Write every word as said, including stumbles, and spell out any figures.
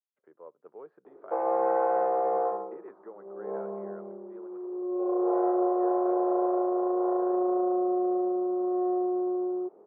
People up at the Voice of DeFi. It is going great out here. I'm dealing with a little fall.